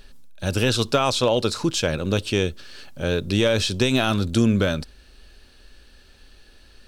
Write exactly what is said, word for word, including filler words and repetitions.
Het resultaat zal altijd goed zijn, omdat je uh, de juiste dingen aan het doen bent.